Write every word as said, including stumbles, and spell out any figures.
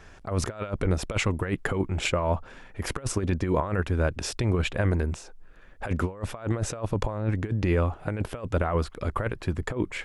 I was got up in a special great coat and shawl, expressly to do honor to that distinguished eminence, had glorified myself upon it a good deal, and had felt that I was a credit to the coach.